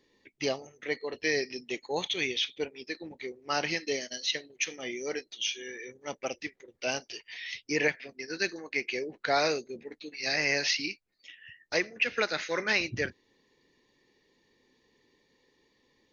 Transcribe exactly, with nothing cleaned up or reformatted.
digamos, un recorte de, de- de costos y eso permite como que un margen de ganancia mucho mayor, entonces es una parte importante. Y respondiéndote como que qué he buscado, qué oportunidades es así, hay muchas plataformas en internet